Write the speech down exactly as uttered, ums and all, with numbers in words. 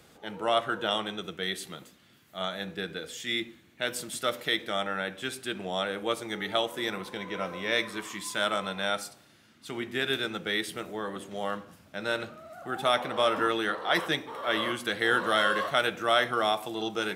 and brought her down into the basement uh, and did this. She had some stuff caked on her, and I just didn't want it. It wasn't going to be healthy, and it was going to get on the eggs if she sat on a nest. So we did it in the basement where it was warm. And then we were talking about it earlier. I think I used a hairdryer to kind of dry her off a little bit. It